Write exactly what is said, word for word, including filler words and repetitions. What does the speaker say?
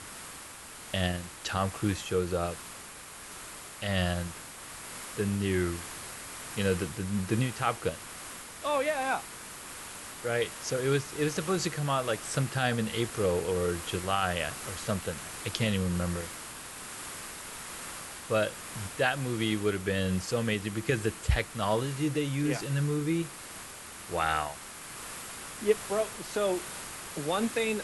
and Tom Cruise shows up, and the new, you know, the the, the new Top Gun. Oh yeah, yeah. Right. So it was it was supposed to come out like sometime in April or July or something. I can't even remember. But that movie would have been so amazing because the technology they used yeah. in the movie, wow. Yeah, bro. So one thing